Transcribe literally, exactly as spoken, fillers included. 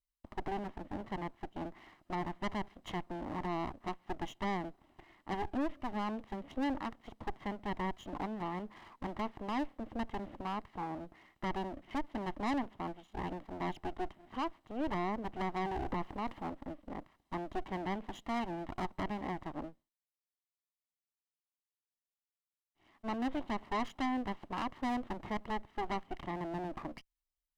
Problem ist, ins Internet zu gehen, mal das Wetter zu checken oder was zu bestellen. Also insgesamt sind vierundachtzig Prozent der Deutschen online und das meistens mit dem Smartphone. Bei den vierzehn- bis neunundzwanzigjährigen zum Beispiel geht fast jeder mittlerweile über Smartphones ins Netz und die Tendenz ist steigend, auch bei den Älteren. Man muss sich ja vorstellen, dass Smartphones und Tablets sowas wie kleine Mini-Computer